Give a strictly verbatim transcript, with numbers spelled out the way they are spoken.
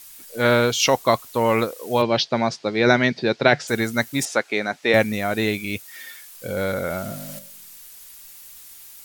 sokaktól olvastam azt a véleményt, hogy a Truck Seriesnek vissza kéne térnie a régi